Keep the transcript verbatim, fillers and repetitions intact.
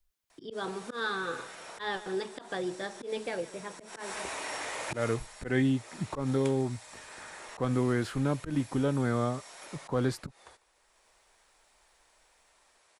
y vamos a, a dar una escapadita al cine que a veces hace falta. Claro, pero y cuando, cuando ves una película nueva, ¿cuál es tu